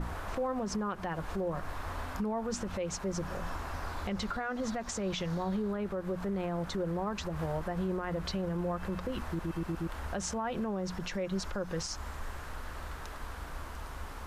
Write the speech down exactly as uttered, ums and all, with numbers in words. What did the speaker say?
Form was not that of Flor, nor was the face visible. And to crown his vexation, while he labored with the nail to enlarge the hole that he might obtain a more complete, a slight noise betrayed his purpose.